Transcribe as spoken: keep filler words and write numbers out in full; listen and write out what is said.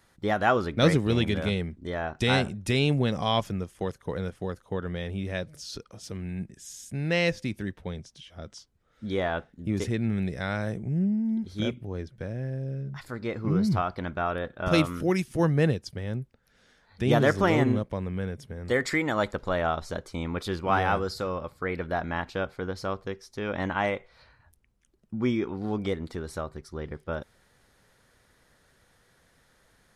Yeah, that was a great that was a really game, good though. game. Yeah, Dame, I, Dame went off in the fourth quarter. In the fourth quarter, man, he had some nasty three points shots. Yeah, he was D- hitting him in the eye. Mm, he, that boy's bad. I forget who mm. was talking about it. Um, Played forty-four minutes, man. Dame yeah, they're playing up on the minutes, man. They're treating it like the playoffs. That team, which is why yeah. I was so afraid of that matchup for the Celtics too. And I, we we'll get into the Celtics later, but.